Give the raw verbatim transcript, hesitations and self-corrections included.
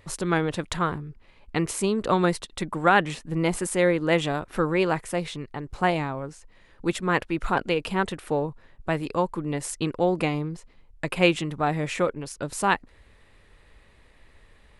lost a moment of time, and seemed almost to grudge the necessary leisure for relaxation and play hours, which might be partly accounted for by the awkwardness in all games, occasioned by her shortness of sight.